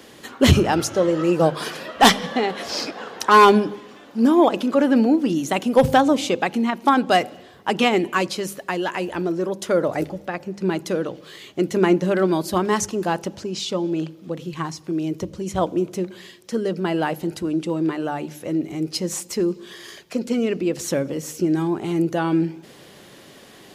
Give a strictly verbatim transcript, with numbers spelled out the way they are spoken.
I'm still illegal. um, no, I can go to the movies. I can go fellowship. I can have fun. But again, I just, I, I, I'm a little turtle. I go back into my turtle, into my turtle mode. So I'm asking God to please show me what he has for me and to please help me to, to live my life and to enjoy my life and, and just to continue to be of service, you know. And um,